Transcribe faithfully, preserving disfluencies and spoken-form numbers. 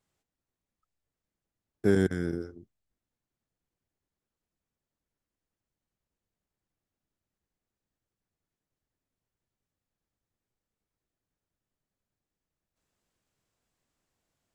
Ee,